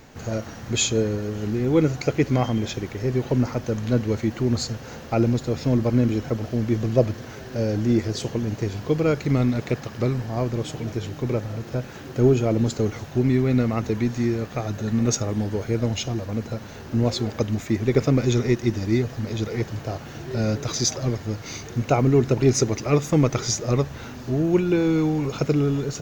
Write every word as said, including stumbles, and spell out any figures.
باش وانا تلاقيت معهم للشركه هذه وقمنا حتى بندوه في تونس على مستوى شنو البرنامج اللي نحب نقوم به بالضبط لسوق الانتاج الكبرى. كما اكدت قبل وعاود سوق الانتاج الكبرى معناتها توجه على المستوى الحكومي وانا معناتها بيدي قاعد نسهر على الموضوع هذا وان شاء الله معناتها نواصل ونقدموا فيه. لكن ثم اجراءات اداريه وثم اجراءات نتاع تخصيص الارض نتاع من الاول تبغير صبغه الارض ثم تخصيص الارض وخاطر